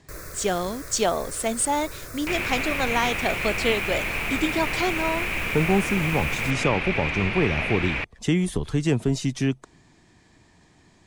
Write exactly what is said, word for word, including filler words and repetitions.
九九三三，明天盘中的 Light 或 Telegram 一定要看哦。本公司以往之绩效不保证未来获利，且与所推荐分析之